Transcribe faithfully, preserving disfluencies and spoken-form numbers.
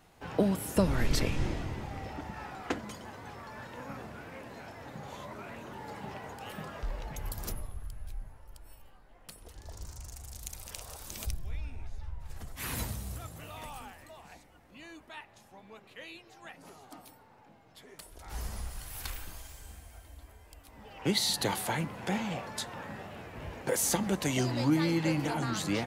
Authority. This stuff ain't bad, but somebody who really knows the